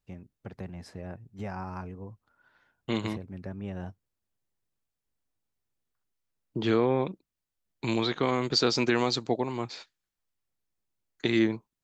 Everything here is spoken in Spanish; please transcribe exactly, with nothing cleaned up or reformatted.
quien pertenece a, ya a algo, Ujú. especialmente a mi edad. Yo, música, me empecé a sentirme hace poco nomás. Y